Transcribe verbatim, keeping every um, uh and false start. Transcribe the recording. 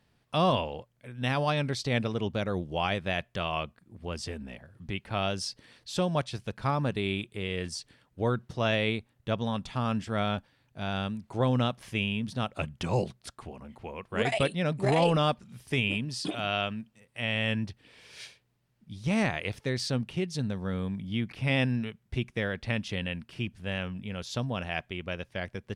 Oh, now I understand a little better why that dog was in there, because so much of the comedy is wordplay, double entendre, um, grown-up themes, not adult, quote-unquote, right? right? But, you know, grown-up right. themes. Um, and, yeah, if there's some kids in the room, you can pique their attention and keep them, you know, somewhat happy by the fact that the